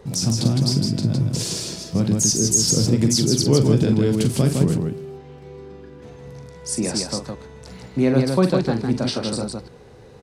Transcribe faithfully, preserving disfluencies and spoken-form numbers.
sometimes, and, uh, but it's, it's, I think it's, it's worth it, and we have to fight for it. Sziasztok! Mielőtt folytatnánk vitasorozat,